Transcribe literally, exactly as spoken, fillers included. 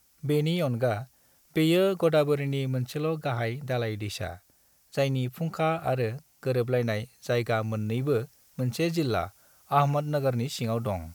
बेनि अनगा, बेयो ग'दावरीनि मोनसेल' गाहाय दालाय दैसा, जायनि फुंखा आरो गोरोबलायनाय जायगा मोन्नैबो मोनसे जिल्ला, अहमदनगरनि सिङाव दं।